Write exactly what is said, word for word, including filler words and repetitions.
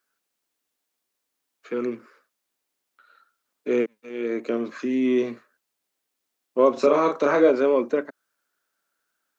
فيلم. إيه إيه كان في. هو بصراحة أكتر حاجة زي ما قلت لك